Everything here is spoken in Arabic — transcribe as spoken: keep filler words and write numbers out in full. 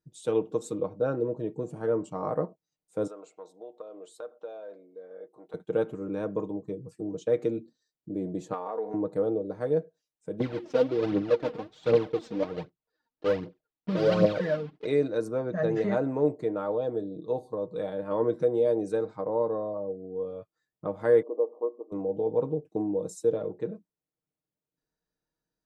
بتشتغل بتفصل لوحدها، إن ممكن يكون في حاجة مشعّرة، فازة مش مضبوطة، مش ثابتة، الكونتاكتورات والريليهات برضه ممكن يبقى فيهم مشاكل، بي بيشعّروا هم كمان والّا حاجة، فدي بتسبب إن المكنة تروح تشتغل وتفصل لوحدها. طيب، إمم، منطقي أوي. وإيه الأسباب يعني التانية؟ في هل ممكن عوامل أخرى ت يعني عوامل تانية يعني زي الحرارة أو أو حاجة كده تخُص في الموضوع برضه تكون مؤثّرة أو كده؟